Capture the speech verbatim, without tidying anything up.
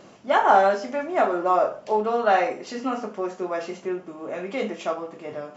ya she back me up a lot although like she's not supposed to but she still do and we get into trouble together